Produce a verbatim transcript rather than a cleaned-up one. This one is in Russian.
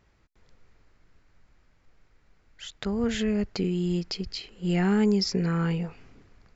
что же ответить я не знаю